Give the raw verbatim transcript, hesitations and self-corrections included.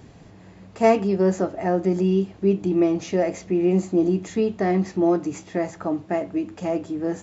Caregivers of elderly with dementia experience nearly three times more distress compared with caregivers